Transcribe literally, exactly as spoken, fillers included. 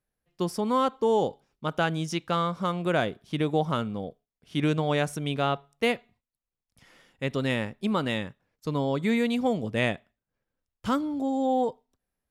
とその後またにじかんはんぐらい昼ご飯の昼のお休みがあって、えっとね今ねそのゆうゆう日本語で単語を